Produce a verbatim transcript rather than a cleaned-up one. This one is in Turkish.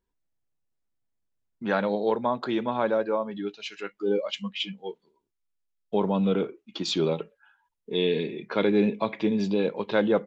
Yani o orman kıyımı hala devam ediyor. Taş ocakları açmak için o ormanları kesiyorlar. Ee, Karadeniz, Akdeniz'de otel